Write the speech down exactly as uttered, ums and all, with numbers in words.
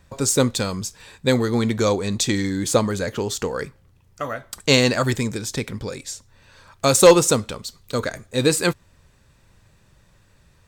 the symptoms, then we're going to go into Summer's actual story. Okay. And everything that has taken place. Uh, so the symptoms. Okay. And this inf-